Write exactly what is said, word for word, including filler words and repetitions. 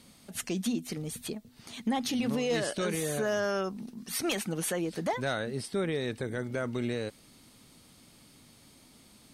деятельности. Начали ну, вы история... с, с местного совета, да? Да, история – это когда были